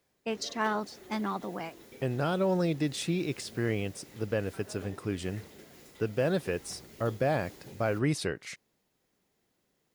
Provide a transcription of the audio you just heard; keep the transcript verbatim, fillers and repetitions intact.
age child and all the way. And not only did she experience the benefits of inclusion, the benefits are backed by research.